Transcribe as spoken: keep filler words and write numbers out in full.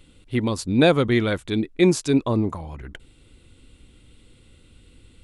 He must never be left an instant unguarded.